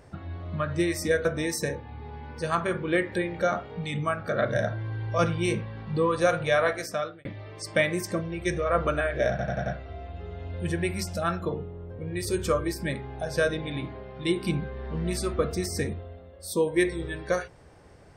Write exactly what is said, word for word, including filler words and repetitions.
मध्य Asia का देश है जहां पे बुलेट ट्रेन का निर्माण करा गया और ये दो हज़ार ग्यारह के साल में स्पेनिश कंपनी के द्वारा बनाया गया है। उज्बेकिस्तान को उन्नीस सौ चौबीस में आज़ादी मिली, लेकिन उन्नीस सौ पच्चीस से सोवियत यूनियन का